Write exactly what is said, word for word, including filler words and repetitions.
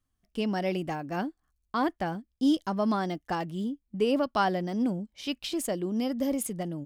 ಕ್ಕೆ ಮರಳಿದಾಗ, ಆತ ಈ ಅವಮಾನಕ್ಕಾಗಿ ದೇವಪಾಲನನ್ನು ಶಿಕ್ಷಿಸಲು ನಿರ್ಧರಿಸಿದನು.